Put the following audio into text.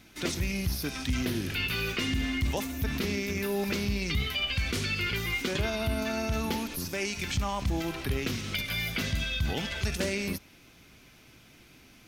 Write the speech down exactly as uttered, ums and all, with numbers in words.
Das weisse Tier, was für dich und mich für alle Zweige im Schnabel dreht und nicht weiss,